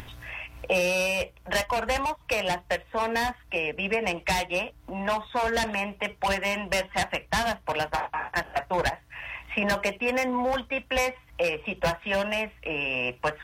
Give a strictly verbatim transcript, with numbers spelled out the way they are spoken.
Eh, recordemos que las personas que viven en calle no solamente pueden verse afectadas por las bajas temperaturas, sino que tienen múltiples eh, situaciones eh, pues